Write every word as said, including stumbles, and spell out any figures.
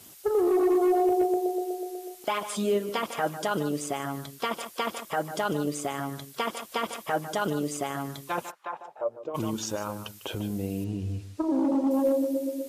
That's you, that's how dumb you sound. That's, that's how dumb you sound. That's, that's how dumb you sound. That's, that's how dumb you sound to me.